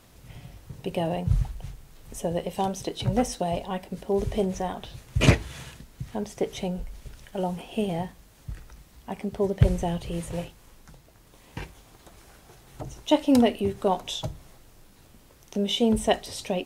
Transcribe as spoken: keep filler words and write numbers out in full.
be going, so that if I'm stitching this way I can pull the pins out. If I'm stitching along here I can pull the pins out easily. So checking that you've got the machine set to straight